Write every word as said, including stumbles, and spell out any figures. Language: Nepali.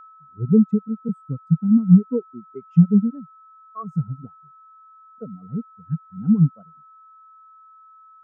भोजन क्षेत्रको स्वच्छतामा भएको उपेक्षा देखेर असहज लाग्यो र मलाई त्यहाँ खान मन परेन।